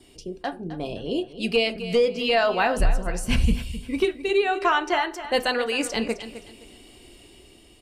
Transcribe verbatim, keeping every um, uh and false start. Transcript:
eighteenth of May. You get video, why was that so hard to say? You get video content that's unreleased and pictures.